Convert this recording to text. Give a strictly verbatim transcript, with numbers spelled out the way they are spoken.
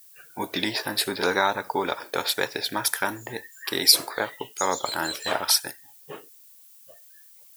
Utilizan su delgada cola, dos veces más grande que su cuerpo, para balancearse.